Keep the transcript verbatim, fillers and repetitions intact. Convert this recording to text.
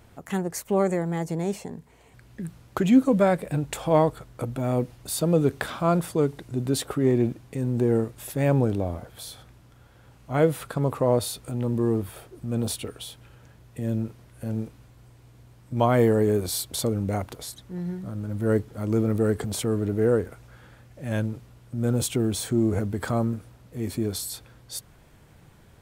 kind of explore their imagination. Could you go back and talk about some of the conflict that this created in their family lives? I've come across a number of ministers in, in my area is Southern Baptist. Mm-hmm. I'm in a very, I live in a very conservative area. And ministers who have become atheists